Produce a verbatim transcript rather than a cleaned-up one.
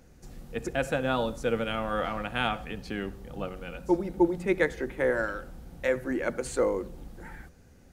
It's S N L instead of an hour, hour and a half into eleven minutes. But we, but we take extra care every episode